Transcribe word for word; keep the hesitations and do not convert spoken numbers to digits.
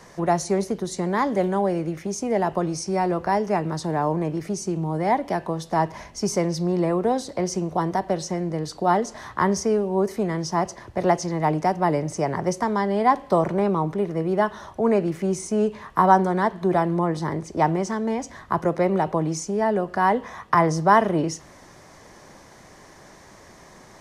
Inauguració institucional del nou edifici de la policia local d'Almassora, un edifici modern que ha costat sis-cents mil euros, el cinquanta per cent dels quals han sigut finançats per la Generalitat Valenciana. D'esta manera tornem a omplir de vida un edifici abandonat durant molts anys i, a més a més, apropem la policia local als barris.